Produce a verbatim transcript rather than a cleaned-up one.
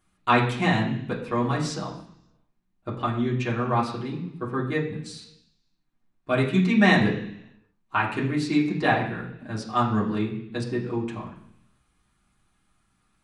I can but throw myself upon your generosity for forgiveness. But if you demand it, I can receive the dagger as honorably as did Otar.